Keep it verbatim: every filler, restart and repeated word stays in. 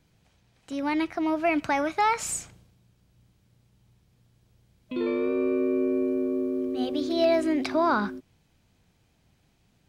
Do you want to come over and play with us? Maybe he doesn't talk.